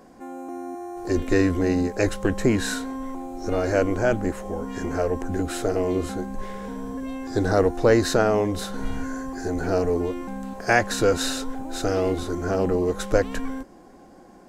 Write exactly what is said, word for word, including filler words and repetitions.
It gave me expertise that I hadn't had before in how to produce sounds, in how to play sounds, and how to access sounds, and how to expect